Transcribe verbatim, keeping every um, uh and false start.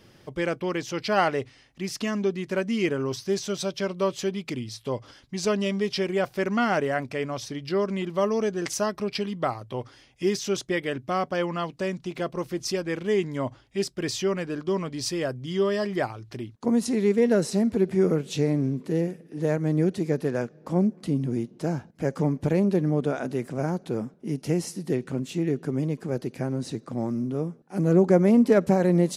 operatore sociale, rischiando di tradire lo stesso sacerdozio di Cristo. Bisogna invece riaffermare anche ai nostri giorni il valore del sacro celibato. Esso, spiega il Papa, è un'autentica profezia del regno, espressione del dono di sé a Dio e agli altri. Come si rivela sempre più urgente l'ermeneutica della continuità per comprendere in modo adeguato i testi del Concilio Ecumenico Vaticano secondo, analogamente appare necessario